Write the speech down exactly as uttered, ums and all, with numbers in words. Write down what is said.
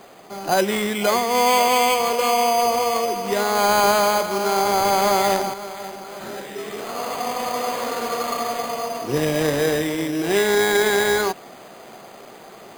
علی لالا یبنا